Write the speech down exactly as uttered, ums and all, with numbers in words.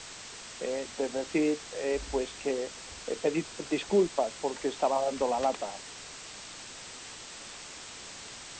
Eh, es decir, eh, pues que eh, pedir disculpas porque estaba dando la lata.